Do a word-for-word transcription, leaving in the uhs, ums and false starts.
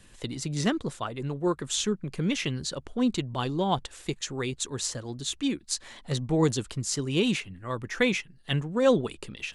that is exemplified in the work of certain commissions appointed by law to fix rates or settle disputes, as boards of conciliation and arbitration, and railway commissions.